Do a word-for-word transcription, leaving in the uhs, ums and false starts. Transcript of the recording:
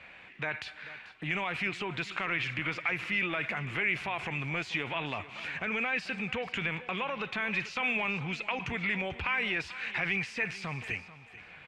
that, you know, I feel so discouraged because I feel like I'm very far from the mercy of Allah. And when I sit and talk to them, a lot of the times it's someone who's outwardly more pious having said something.